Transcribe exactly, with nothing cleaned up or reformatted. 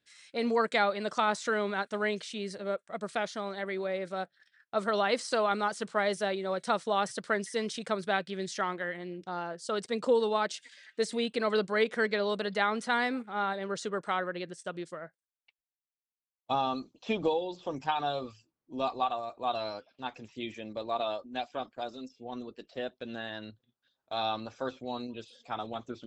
in workout, in the classroom, at the rink. She's a, a professional in every way of, uh, of her life. So I'm not surprised that, you know, a tough loss to Princeton, she comes back even stronger. And uh, so it's been cool to watch this week and over the break her get a little bit of downtime. Uh, and we're super proud of her to get this W for her. Um, two goals from kind of a lot, lot of, lot of, not confusion, but a lot of net front presence, one with the tip, and then um, the first one just kind of went through some